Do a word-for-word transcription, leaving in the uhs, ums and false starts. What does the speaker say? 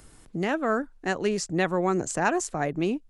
Never, at least never one that satisfied me.